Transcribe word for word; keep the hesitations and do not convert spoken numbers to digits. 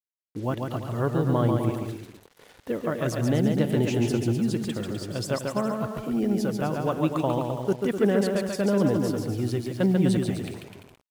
What a verbal minefield. There are as many definitions of music terms as there are opinions about what we call the different aspects and elements of music and music making.